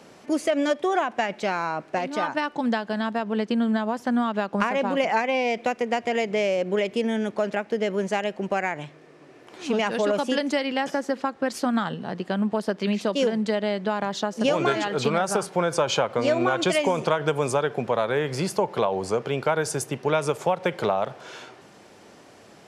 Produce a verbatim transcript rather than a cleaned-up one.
Cu semnătura pe acea... Pe acea. Nu avea cum, dacă nu avea buletinul dumneavoastră, nu avea cum are să facă. Are toate datele de buletin în contractul de vânzare-cumpărare. Și mi-a folosit... Știu că plângerile astea se fac personal, adică nu poți să trimiți o plângere doar așa să eu deci, dumneavoastră spuneți așa, că eu în acest trezit. contract de vânzare-cumpărare există o clauză prin care se stipulează foarte clar